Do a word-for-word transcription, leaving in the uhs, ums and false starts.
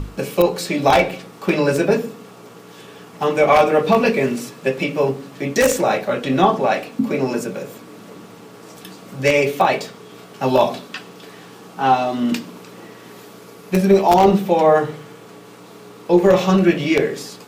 the folks who like Queen Elizabeth, and there are the Republicans, the people who dislike or do not like Queen Elizabeth. They fight a lot. Um, this has been on for over a hundred years.